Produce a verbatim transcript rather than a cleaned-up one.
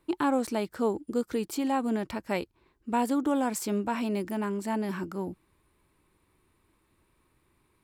आर'जलाइखौ गोख्रैथि लाबोनो थाखाय बाजौ डलारसिम बाहायनो गोनां जानो हागौ।